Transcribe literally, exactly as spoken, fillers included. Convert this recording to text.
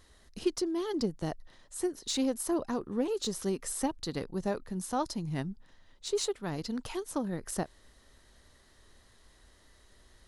He demanded that, since she had so outrageously accepted it without consulting him, she should write and cancel her acceptance.